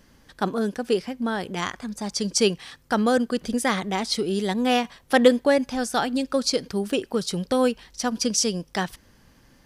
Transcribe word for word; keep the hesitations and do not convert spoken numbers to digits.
Cảm ơn các vị khách mời đã tham gia chương trình. Cảm ơn quý thính giả đã chú ý lắng nghe và đừng quên theo dõi những câu chuyện thú vị của chúng tôi trong chương trình Cà phê